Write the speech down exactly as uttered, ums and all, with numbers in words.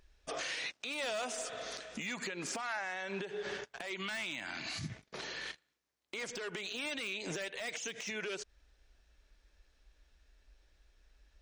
If you can find a man, if there be any that executeth